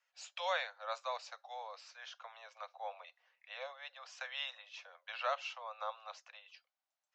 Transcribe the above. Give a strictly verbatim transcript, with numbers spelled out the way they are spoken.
«Стой!» — раздался голос, слишком мне знакомый, и я увидел Савельича, бежавшего нам навстречу.